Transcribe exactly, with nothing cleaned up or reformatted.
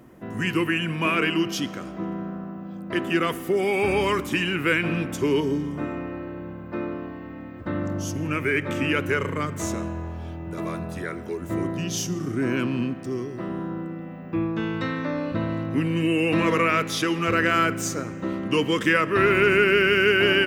Qui dove il mare luccica e tira forti il vento, su una vecchia terrazza davanti al golfo di Sorrento, un uomo abbraccia una ragazza dopo che aveva